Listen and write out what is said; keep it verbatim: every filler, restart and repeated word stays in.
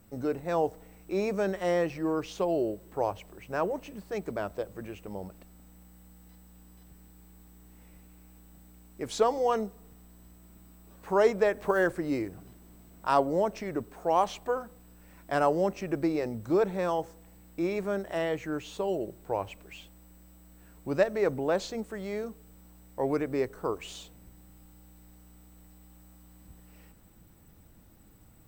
in good health, even as your soul prospers. Now, I want you to think about that for just a moment. If someone prayed that prayer for you, I want you to prosper, and I want you to be in good health, even as your soul prospers. Would that be a blessing for you, or would it be a curse?